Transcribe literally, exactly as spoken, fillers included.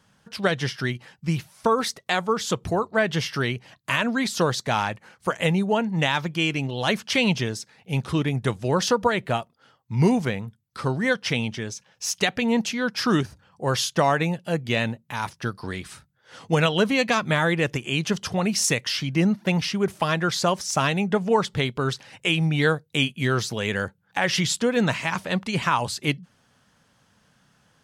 Registry, the first ever support registry and resource guide for anyone navigating life changes, including divorce or breakup, moving, career changes, stepping into your truth, or starting again after grief. When Olivia got married at the age of twenty-six, she didn't think she would find herself signing divorce papers a mere eight years later. As she stood in the half-empty house, it